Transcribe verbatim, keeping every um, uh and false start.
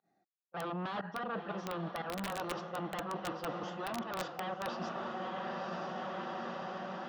La imatge representa una de les trenta-vuit execucions a les quals va assistir.